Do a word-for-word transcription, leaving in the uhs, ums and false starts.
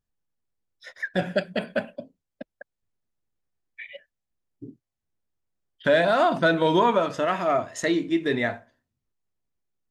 فاه فالموضوع بقى بصراحه سيء جدا يعني.